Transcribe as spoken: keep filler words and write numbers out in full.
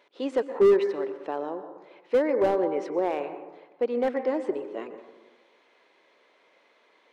He's a queer sort of fellow, very well in his way, but he never does anything.